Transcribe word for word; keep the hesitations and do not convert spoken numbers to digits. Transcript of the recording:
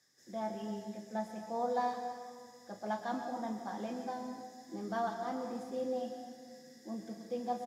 dari kepala sekolah, kepala kampung dan Pak Lembang membawa kami di sini untuk tinggal